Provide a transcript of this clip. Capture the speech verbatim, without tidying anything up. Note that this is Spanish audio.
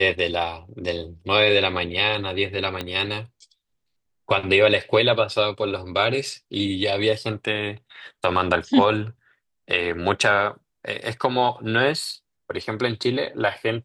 desde la, del nueve de la mañana, diez de la mañana. Cuando iba a la escuela pasaba por los bares y ya había gente tomando alcohol, eh, mucha, eh, es como, no es, por ejemplo, en Chile, la gente